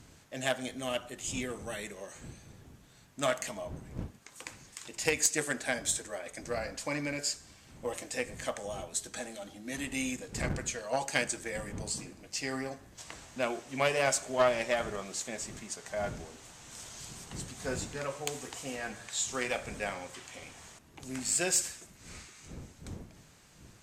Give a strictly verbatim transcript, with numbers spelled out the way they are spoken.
and having it not adhere right or not come out right. It takes different times to dry. It can dry in twenty minutes, or it can take a couple hours, depending on humidity, the temperature, all kinds of variables, the material. Now, you might ask why I have it on this fancy piece of cardboard. It's because you've got to hold the can straight up and down with your paint. Resist